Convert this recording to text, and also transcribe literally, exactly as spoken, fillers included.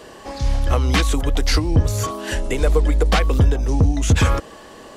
I'm used to with the truth. They never read the Bible in the news.